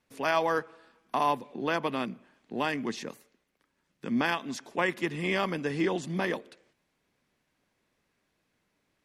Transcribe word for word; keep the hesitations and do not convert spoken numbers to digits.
flower of Lebanon languisheth. The mountains quake at him, and the hills melt.